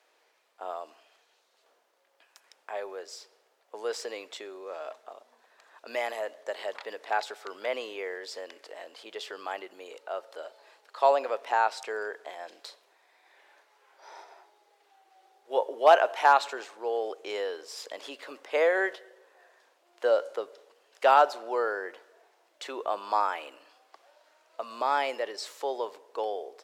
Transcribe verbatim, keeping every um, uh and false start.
Um, I was listening to uh, a man had, that had been a pastor for many years, and, and he just reminded me of the calling of a pastor and what, what a pastor's role is. And he compared the, the God's word to a mine, a mine that is full of gold.